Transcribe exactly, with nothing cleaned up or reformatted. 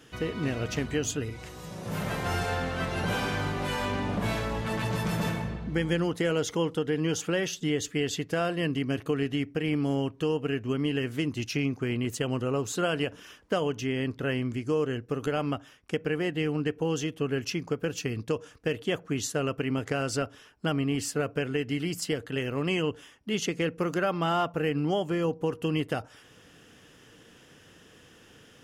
nella Champions League. Benvenuti all'ascolto del News Flash di S B S Italian di mercoledì primo ottobre duemilaventicinque. Iniziamo dall'Australia. Da oggi entra in vigore il programma che prevede un deposito del cinque per cento per chi acquista la prima casa. La ministra per l'edilizia Claire O'Neill dice che il programma apre nuove opportunità.